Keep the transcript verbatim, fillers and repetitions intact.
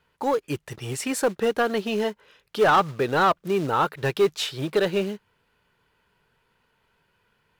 को इतनी सी सभ्यता नहीं है कि आप बिना अपनी नाक ढके छींक रहे हैं।